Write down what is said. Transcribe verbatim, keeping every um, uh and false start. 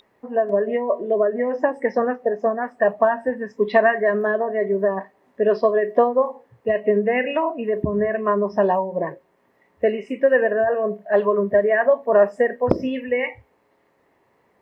Las valió, lo valiosas que son las personas capaces de escuchar al llamado de ayudar, pero sobre todo de atenderlo y de poner manos a la obra. Felicito de verdad al, al voluntariado por hacer posible